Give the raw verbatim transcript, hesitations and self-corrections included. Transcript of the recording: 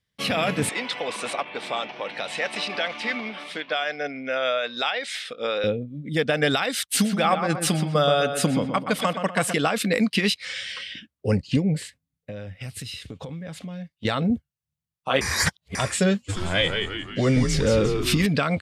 Ja, des Intros des Abgefahren-Podcasts. Herzlichen Dank, Tim, für deinen äh, Live, äh, ja, deine Live-Zugabe zum, äh, zum, zum Abgefahren-Podcast hier live in der Endkirch. Und Jungs, äh, herzlich willkommen erstmal. Jan. Hi. Axel. Hi. Und äh, vielen Dank